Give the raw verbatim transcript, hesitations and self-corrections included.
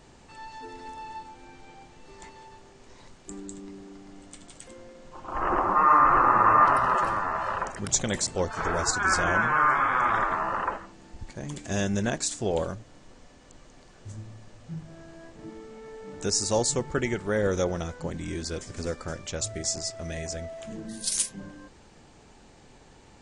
We're just going to explore through the rest of the zone. Okay, and the next floor. This is also a pretty good rare, though we're not going to use it because our current chess piece is amazing.